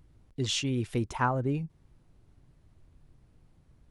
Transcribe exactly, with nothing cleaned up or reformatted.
Is she fatality?